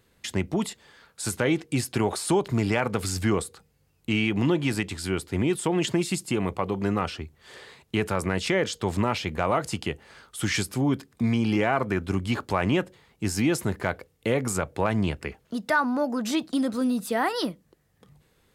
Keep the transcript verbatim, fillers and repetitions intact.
Млечный Путь состоит из трехсот миллиардов звезд. И многие из этих звезд имеют солнечные системы, подобные нашей. И это означает, что в нашей галактике существуют миллиарды других планет, известных как экзопланеты. И там могут жить инопланетяне?